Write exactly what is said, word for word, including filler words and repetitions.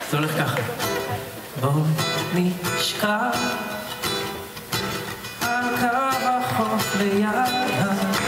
זה הולך ככה. בוא נשכח על קו החוף ליד